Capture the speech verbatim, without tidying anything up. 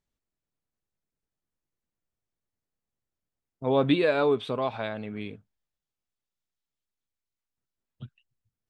هو بيئة قوي بصراحة يعني بيه.